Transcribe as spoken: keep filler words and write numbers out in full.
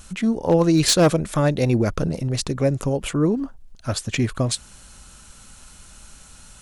"Did you or the servant find any weapon in Mister Glenthorpe's room?" asked the Chief Constable.